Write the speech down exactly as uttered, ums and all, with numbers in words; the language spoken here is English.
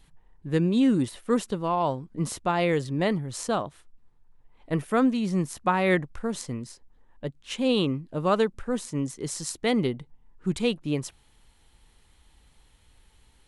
the muse, first of all, inspires men herself, and from these inspired persons, a chain of other persons is suspended who take the inspiration.